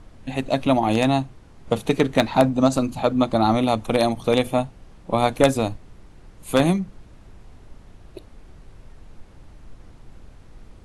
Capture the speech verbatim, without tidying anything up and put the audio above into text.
ريحة أكلة معينة، بفتكر كان حد مثلا صاحبنا كان عاملها بطريقة مختلفة، وهكذا. فاهم؟